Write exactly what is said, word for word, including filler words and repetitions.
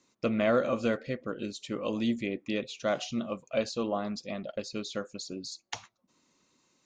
The merit of their paper is to alleviate the abstraction of isolines and isosurfaces.